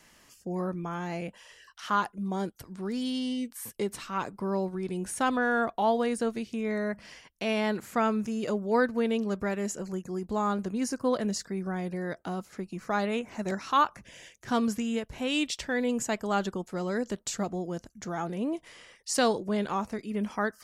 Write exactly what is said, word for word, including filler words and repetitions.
for my hot month reads. It's hot girl reading summer always over here. And from the award-winning librettist of Legally Blonde, the musical, and the screenwriter of Freaky Friday, Heather Hach, comes the page-turning psychological thriller, The Trouble with Drowning. So when author Eden Hart